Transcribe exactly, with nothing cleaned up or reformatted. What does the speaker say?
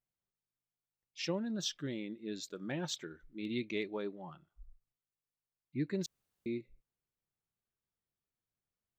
Shown in the screen is the master Media Gateway one. You can see